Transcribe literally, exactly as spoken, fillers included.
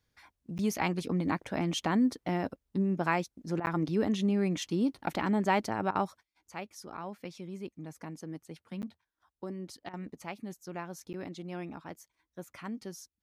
wie es eigentlich um den aktuellen Stand äh, im Bereich solarem Geoengineering steht. Auf der anderen Seite aber auch zeigst du auf, welche Risiken das Ganze mit sich bringt und ähm, bezeichnest solares Geoengineering auch als riskantes